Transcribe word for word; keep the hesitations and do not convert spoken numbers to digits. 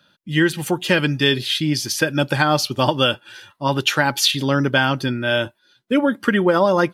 years before Kevin did. She's setting up the house with all the all the traps she learned about, and uh, they work pretty well. I like